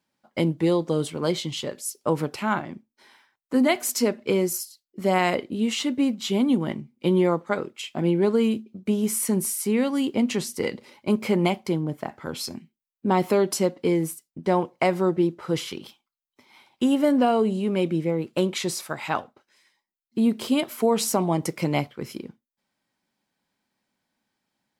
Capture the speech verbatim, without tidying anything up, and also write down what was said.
and build those relationships over time. The next tip is that you should be genuine in your approach. I mean, really be sincerely interested in connecting with that person. My third tip is don't ever be pushy. Even though you may be very anxious for help, you can't force someone to connect with you.